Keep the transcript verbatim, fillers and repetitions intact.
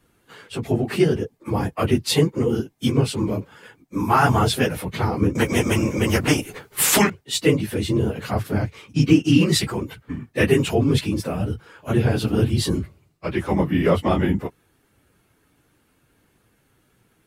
så provokerede det mig, og det tændte noget i mig, som var meget, meget svært at forklare, men, men, men, men jeg blev fuldstændig fascineret af Kraftwerk i det ene sekund, da den trommemaskine startede, og det har jeg så været lige siden. Og det kommer vi også meget med ind på.